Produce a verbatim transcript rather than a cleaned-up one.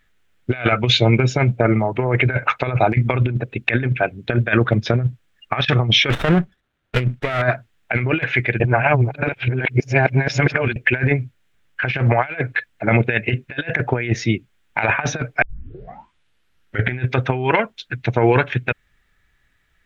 لا لا، بص يا هندسه، انت الموضوع كده اختلط عليك برضو. انت بتتكلم في المونتال بقاله كام سنه؟ عشر خمستاشر سنه. انت انا بقول لك فكره ان معاهم مختلف في الاجزاء، نفس مثلا الكلادين، خشب معالج، على مونتال الثلاثه كويسين على حسب. لكن التطورات التطورات في